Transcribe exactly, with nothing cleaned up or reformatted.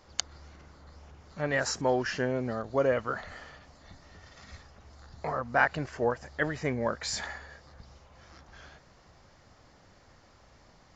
an S motion or whatever, or back and forth, everything works.